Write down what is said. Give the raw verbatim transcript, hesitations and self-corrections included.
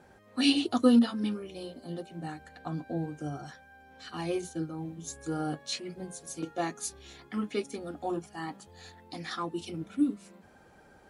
We are going down memory lane and looking back on all the highs, the lows, the achievements, the setbacks, and reflecting on all of that and how we can improve.